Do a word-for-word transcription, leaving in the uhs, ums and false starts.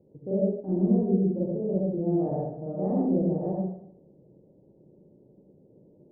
Estem en una edificació destinada a restaurant i a terrat